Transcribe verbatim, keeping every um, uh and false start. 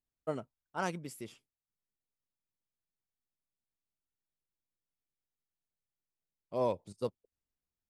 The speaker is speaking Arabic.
انا انا هجيب بلاي ستيشن. اه بالظبط.